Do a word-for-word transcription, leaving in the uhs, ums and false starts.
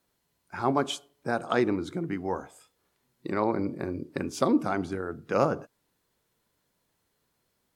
how much that item is going to be worth. You know, and, and, and sometimes they're a dud.